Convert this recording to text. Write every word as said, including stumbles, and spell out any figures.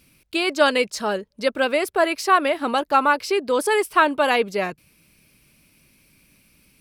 के जनैत छल जे प्रवेश परीक्षामे हमर कामाक्षी दोसर स्थान पर आबि जायत।